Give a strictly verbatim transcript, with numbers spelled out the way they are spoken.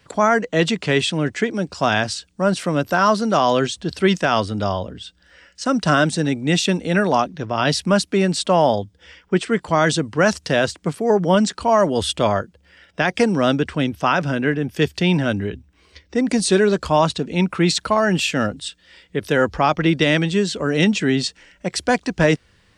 Required educational or treatment class runs from one thousand dollars to three thousand dollars. Sometimes an ignition interlock device must be installed, which requires a breath test before one's car will start. That can run between five hundred dollars and fifteen hundred dollars. Then consider the cost of increased car insurance. If there are property damages or injuries, expect to pay